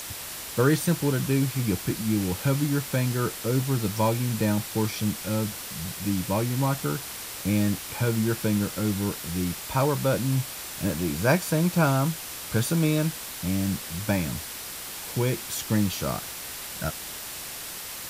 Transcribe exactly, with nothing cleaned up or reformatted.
Very simple to do. You'll put, you will hover your finger over the volume down portion of the volume rocker and hover your finger over the power button, and at the exact same time press them in and bam, quick screenshot. Uh,